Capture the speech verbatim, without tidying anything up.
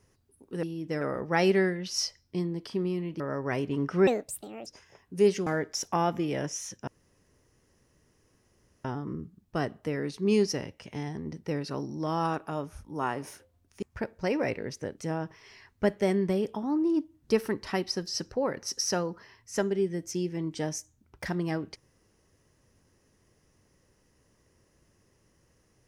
There are writers in the community. There are writing groups. There's visual arts, obvious. Um, but there's music, and there's a lot of live playwriters that, uh, but then they all need different types of supports. So somebody that's even just coming out